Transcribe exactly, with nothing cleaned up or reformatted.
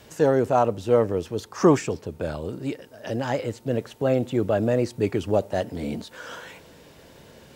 Theory without observers was crucial to Bell, and I, it's been explained to you by many speakers what that means.